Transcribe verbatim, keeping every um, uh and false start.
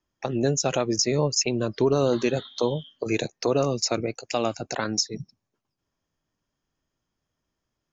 Pendents de revisió o signatura del director o directora del Servei Català de Trànsit.